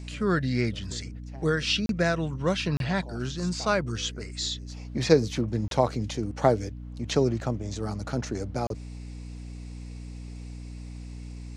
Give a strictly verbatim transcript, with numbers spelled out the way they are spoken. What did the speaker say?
security agency, where she battled Russian hackers in cyberspace. You said that you've been talking to private utility companies around the country about